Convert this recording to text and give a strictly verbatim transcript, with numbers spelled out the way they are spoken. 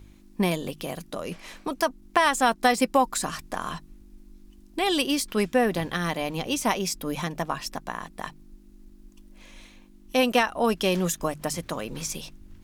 Nelli kertoi, mutta pää saattaisi poksahtaa. Nelli istui pöydän ääreen ja isä istui häntä vastapäätä. Enkä oikein usko, että se toimisi.